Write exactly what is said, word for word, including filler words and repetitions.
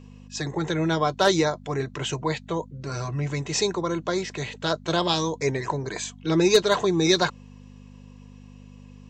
se encuentra en una batalla por el presupuesto de dos mil veinticinco para el país que está trabado en el Congreso. La medida trajo inmediatas